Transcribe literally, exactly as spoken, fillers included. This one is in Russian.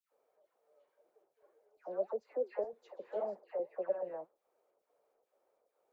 запусти тест четырнадцатое февраля.